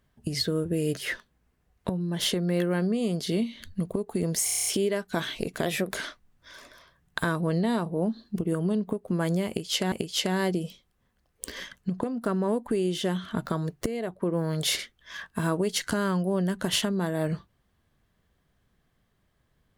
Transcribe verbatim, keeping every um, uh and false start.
eizooba eryo. Omu mashemererwa mingi nikwo kwimusa iraka ekajuga. Aho naaho buri omwe nikwe kumanya ekyari. Nikwe mukama we kwija akamuteera kurungi ahabw'ekikango n'akashamararo.